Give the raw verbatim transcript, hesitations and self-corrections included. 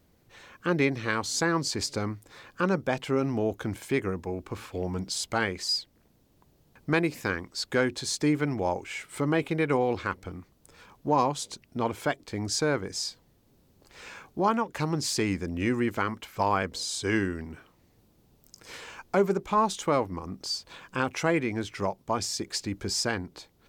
an in-house sound system, and a better and more configurable performance space. Many thanks go to Stephen Walsh for making it all happen, whilst not affecting service. Why not come and see the new revamped Vibe soon? Over the past twelve months, our trading has dropped by sixty percent,